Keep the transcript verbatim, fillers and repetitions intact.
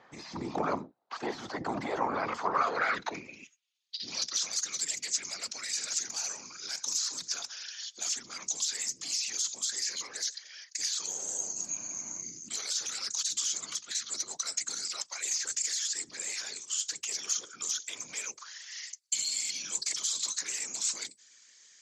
y sin ninguna de que hundieron la reforma laboral con las personas que no tenían que firmar la ponencia, la firmaron, la consulta la firmaron con seis vicios, con seis errores que son violaciones a la Constitución, a los principios democráticos de transparencia, ética. Si usted me deja, si usted quiere, los, los enumero. Y lo que nosotros creemos fue